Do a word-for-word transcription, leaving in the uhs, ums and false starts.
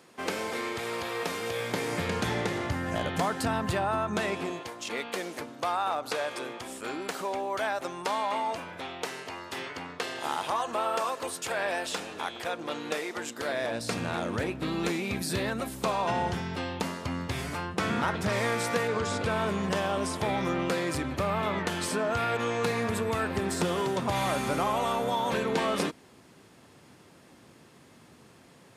Had a part-time job making chicken kebabs at the food court at the mall. I hauled my uncle's trash, I cut my neighbor's grass, and I raked the leaves in the fall. My parents, they were stunned how this former lazy bum suddenly was working so hard, but all I wanted was a